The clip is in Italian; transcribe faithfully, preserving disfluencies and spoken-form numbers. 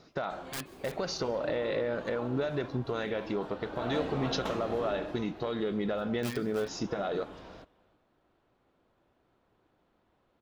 Ta. E questo è, è un grande punto negativo, perché quando io ho cominciato a lavorare, quindi togliermi dall'ambiente universitario,